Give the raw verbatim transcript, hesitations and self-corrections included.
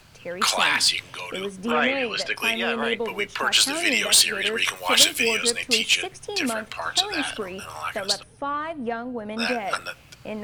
Terry class you can go to. It was D N A right, realistically, yeah, right. But we purchased a video series where you can watch the videos and they teach you different parts of that. And all that, that left five young women dead.